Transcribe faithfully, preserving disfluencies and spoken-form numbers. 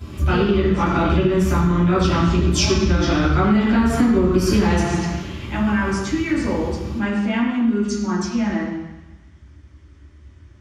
Տարիներ պարտադրել են սահմանված ժամկետից շուտ հրաժարական ներկայացնել, որպեսզի հայ. And when I was two years old, my family moved to Montana